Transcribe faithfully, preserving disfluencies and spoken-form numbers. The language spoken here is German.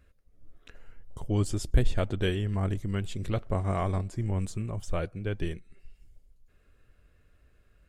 Großes Pech hatte der ehemalige Mönchengladbacher Allan Simonsen auf Seiten der Dänen.